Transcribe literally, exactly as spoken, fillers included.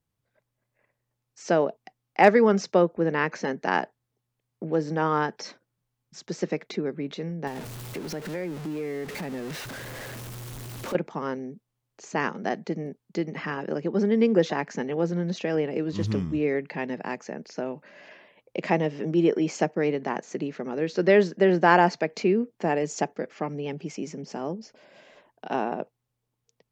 So everyone spoke with an accent that was not specific to a region, that it was like a very weird kind of put upon sound that didn't didn't have, like, it wasn't an English accent, it wasn't an Australian, it was just mm-hmm. a weird kind of accent. So it kind of immediately separated that city from others. So there's there's that aspect too that is separate from the N P Cs themselves. Uh,